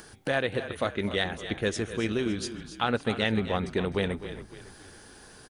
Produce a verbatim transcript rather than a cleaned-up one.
better hit the fucking gas, because if we lose, I don't think anyone's going to win.